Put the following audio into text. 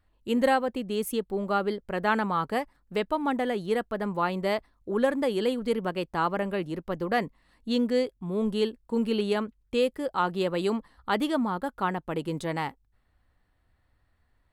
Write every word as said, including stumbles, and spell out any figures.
இந்திராவதி தேசியப் பூங்காவில் பிரதானமாக வெப்பமண்டல ஈரப்பதம் வாய்ந்த உலர்ந்த இலையுதிர் வகைத் தாவரங்கள் இருப்பதுடன் இங்கு மூங்கில், குங்கிலியம், தேக்கு ஆகியவையும் அதிகமாகக் காணப்படுகின்றன.